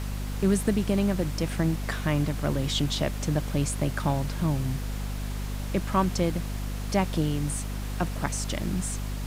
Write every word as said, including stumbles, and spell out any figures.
It was the beginning of a different kind of relationship to the place they called home. It prompted decades of questions.